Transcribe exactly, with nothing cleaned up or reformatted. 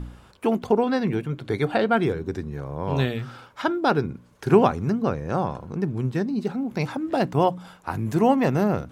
좀 토론회는 요즘 또 되게 활발히 열거든요. 네. 한 발은 들어와 있는 거예요. 근데 문제는 이제 한국당이 한 발 더 안 들어오면은